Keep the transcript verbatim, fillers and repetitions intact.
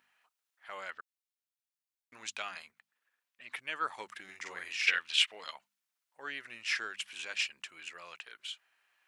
However, he was dying, and could never hope to enjoy his share of the spoil, or even ensure its possession to his relatives.